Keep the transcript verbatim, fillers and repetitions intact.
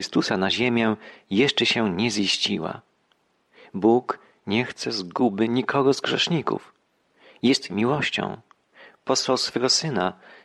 Chrystusa na ziemię jeszcze się nie ziściła. Bóg nie chce zguby nikogo z grzeszników. Jest miłością. Posłał swego Syna,